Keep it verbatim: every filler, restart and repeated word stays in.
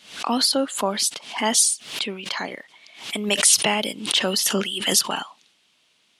also forced Hesse to retire, and Mix Spaden chose to leave as well.